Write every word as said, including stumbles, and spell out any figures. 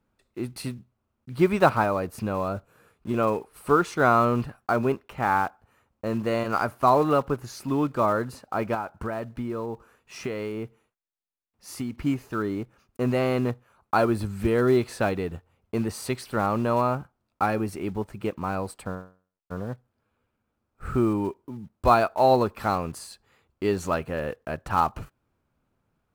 to give you the highlights, Noah, you know, first round, I went Cat, and then I followed up with a slew of guards. I got Brad Beal, Shea, C P three, and then I was very excited. In the sixth round, Noah, I was able to get Miles Turner, who, by all accounts, is like a, a top